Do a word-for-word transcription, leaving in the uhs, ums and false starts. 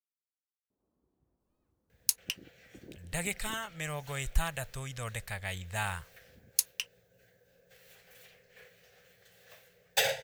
Ndagĩka mĩrongo ĩtandatũ ithondekaga ithaa.